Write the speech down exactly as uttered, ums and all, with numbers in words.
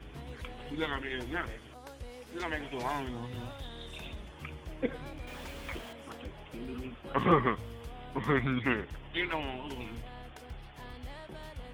You look at me in now. You're gonna make it so long, you know. You know.